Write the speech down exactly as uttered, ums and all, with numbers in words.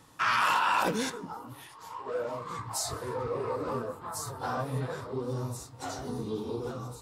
Well, till I will do